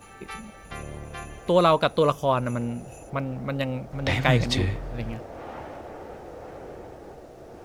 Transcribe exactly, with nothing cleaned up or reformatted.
ตัวเรากับตัวละครนะมันมันมันยังมันยังไกลกันอยู่อะไรเงี้ย